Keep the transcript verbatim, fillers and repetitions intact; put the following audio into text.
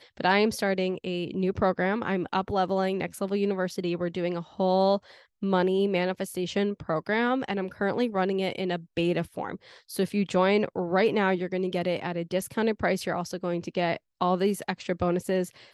but I am starting a new program. I'm up leveling Next Level University. We're doing a whole money manifestation program, and I'm currently running it in a beta form. So if you join right now, you're going to get it at a discounted price. You're also going to get all these extra bonuses